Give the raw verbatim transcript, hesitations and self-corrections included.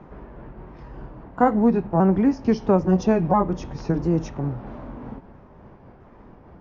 Как будет по-английски, что означает бабочка сердечком?